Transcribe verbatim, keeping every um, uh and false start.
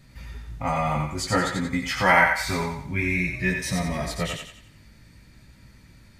Um, this car is going to be tracked, so we did some uh, special